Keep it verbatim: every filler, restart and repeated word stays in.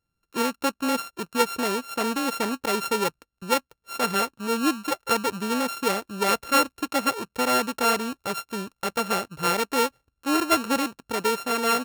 इल्तुत्मिश् इत्यस्मै सन्देशं प्रैषयत् यत् सः मुइज़्ज़ अद् दीनस्य याथार्थिकः उत्तराधिकारी अस्ति, अतः भारते पूर्वघुरिद् प्रदेशानां